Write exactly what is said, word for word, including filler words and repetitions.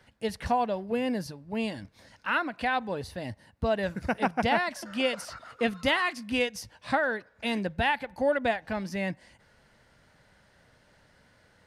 It's called a win is a win. I'm a Cowboys fan, but if if Dax gets if Dax gets hurt and the backup quarterback comes in,